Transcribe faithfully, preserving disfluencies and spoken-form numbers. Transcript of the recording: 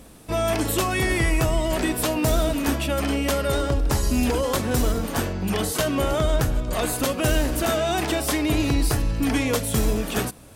من توی یادی تو من کم میارم ماه من واسه من از تو بهتر کسی نیست بیا تو که